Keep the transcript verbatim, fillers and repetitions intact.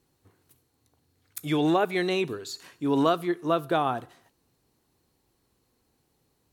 You will love your neighbors. You will love your love God.